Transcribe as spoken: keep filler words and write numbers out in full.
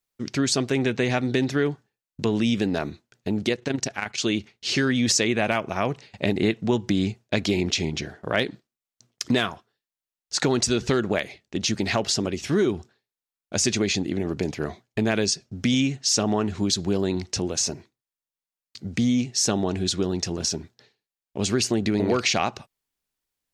through something that they haven't been through, believe in them and get them to actually hear you say that out loud, and it will be a game changer, all right? Now, let's go into the third way that you can help somebody through a situation that you've never been through, and that is be someone who's willing to listen. Be someone who's willing to listen. I was recently doing a workshop